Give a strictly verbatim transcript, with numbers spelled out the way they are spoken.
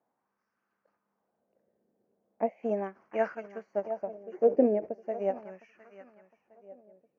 афина я хочу секса что ты мне посоветуешь